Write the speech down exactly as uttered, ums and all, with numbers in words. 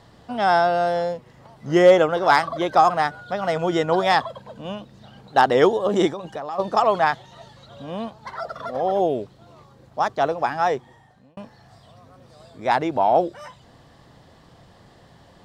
uh, dê luôn nè các bạn, dê con nè, mấy con này mua về nuôi nha. Ừ. Đà điểu ở gì con cà lo không có luôn nè. Ừ. Ồ, quá trời luôn các bạn ơi. Ừ. Gà đi bộ.